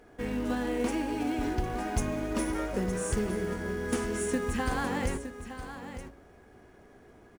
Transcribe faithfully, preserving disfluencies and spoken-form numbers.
เป็นสิ่งสุดท้าย